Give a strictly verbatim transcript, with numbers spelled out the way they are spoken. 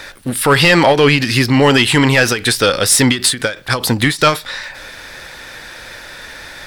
For him, although he he's more than a human, he has like just a, a symbiote suit that helps him do stuff.